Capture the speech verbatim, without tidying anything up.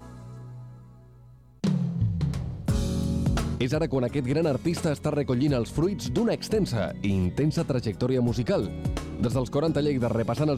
És ara quan aquest gran artista està recollint els fruits d'una extensa i intensa trajectòria musical. Des dels quaranta Lleida repassant els